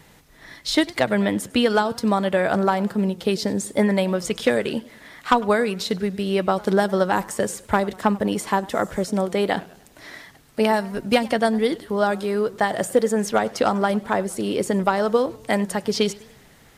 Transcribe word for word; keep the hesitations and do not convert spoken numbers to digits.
Should governments be allowed to monitor online communications in the name of security? How worried should we be about the level of access private companies have to our personal data? We have Bianca Danryd, who will argue that a citizen's right to online privacy is inviolable, and Takeshi